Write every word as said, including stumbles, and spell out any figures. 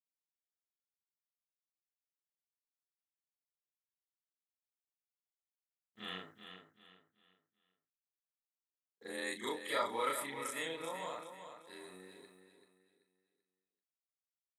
Hımm. Eee, yok ya, bu ara film izleyemedim ama, eee